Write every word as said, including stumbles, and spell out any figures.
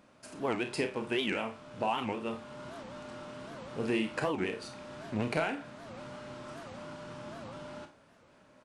where the tip of the uh, bottom of the of the coat is. Okay.